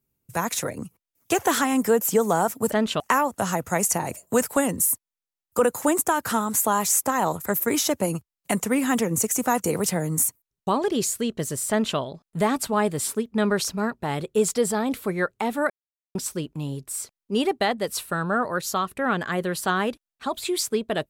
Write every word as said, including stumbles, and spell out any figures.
manufacturing. Get the high-end goods you'll love without the high price tag with Quince. Go to quince.com slash style for free shipping and three sixty-five day returns. Quality sleep is essential. That's why the Sleep Number Smart Bed is designed for your ever sleep needs. Need a bed that's firmer or softer on either side? Helps you sleep at a